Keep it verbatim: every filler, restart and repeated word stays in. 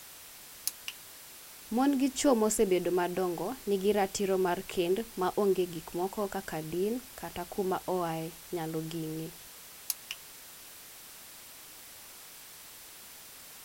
Mon gi chwo mosebedo madongo nigi ratiro mar kend ma onge gik moko kaka din kata kuma oaye nyalo geng'e.